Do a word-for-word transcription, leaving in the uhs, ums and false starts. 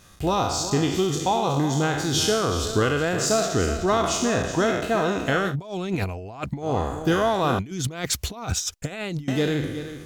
Plus, it includes all of Newsmax's shows, Greta Van Susteren, Rob Schmidt, Greg Kelly, Eric Bolling, and a lot more. They're all on Newsmax Plus, and you get it.